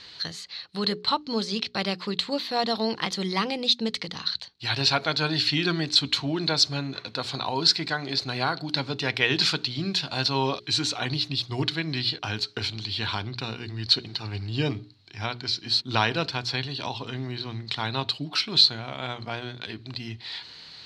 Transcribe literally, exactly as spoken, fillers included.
wurde Popmusik bei der Kulturförderung also lange nicht mitgedacht. Ja, das hat natürlich viel damit zu tun, dass man davon ausgegangen ist, naja gut, da wird ja Geld verdient, also ist es eigentlich nicht notwendig, als öffentliche Hand da irgendwie zu intervenieren. Ja, das ist leider tatsächlich auch irgendwie so ein kleiner Trugschluss, ja, weil eben die